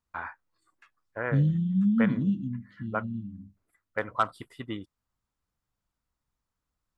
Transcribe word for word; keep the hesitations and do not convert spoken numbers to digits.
อ่าเอออืเป็นมโอเคแล้วเป็นความคิดที่ดี